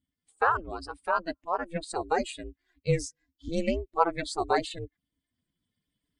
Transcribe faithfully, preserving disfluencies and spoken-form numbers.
found was I found that part of your salvation is healing, part of your salvation